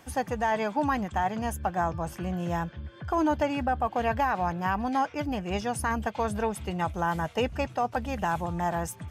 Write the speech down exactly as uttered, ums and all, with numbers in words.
atidarė humanitarinės pagalbos liniją. Kauno taryba pakoregavo Nemuno ir Nevėžio santakos draustinio planą taip, kaip to pageidavo meras.